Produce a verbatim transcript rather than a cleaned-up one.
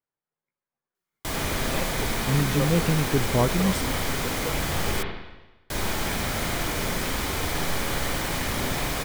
Did you make any good bargains?